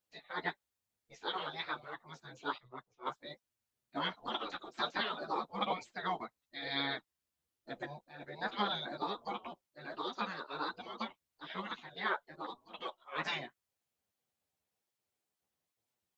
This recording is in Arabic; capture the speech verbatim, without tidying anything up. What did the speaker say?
في حاجة يسألوا عليها معاك مثلا سلاح معاك مش عارف ايه، تمام؟ برضه انت كنت سألتني على الإضاءات برضه ونسيت أجاوبك. آه بالنسبة للإضاءات برضه، الإضاءات أنا على قد ما أقدر أحاول أخليها إضاءات برضه عادية.